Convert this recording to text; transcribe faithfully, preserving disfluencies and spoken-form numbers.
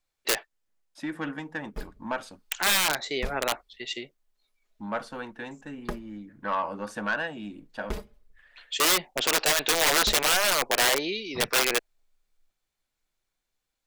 ¿Qué? Sí, fue el veinte veinte, marzo. Ah, sí, es verdad, sí, sí. Marzo veinte veinte y... No, dos semanas y chao. Sí, nosotros también tuvimos dos semanas por ahí y después